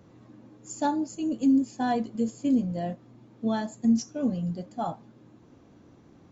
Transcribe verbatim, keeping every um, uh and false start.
Something inside the cylinder was unscrewing the top.